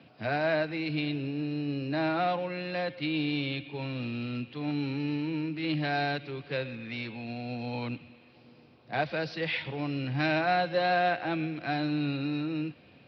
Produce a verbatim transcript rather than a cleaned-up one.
هذه النار التي كنتم بها تكذبون أفسحر هذا أم أنتم